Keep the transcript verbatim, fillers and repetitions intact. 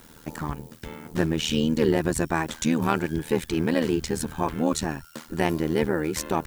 Icon. The machine delivers about two hundred fifty milliliters of hot water, then delivery stops